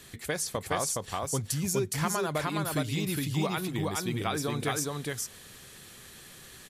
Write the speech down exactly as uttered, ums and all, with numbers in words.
Quests verpasst. Quests verpasst. Und diese, und diese kann man aber, kann man aber für jede Figur angehen. Deswegen gerade so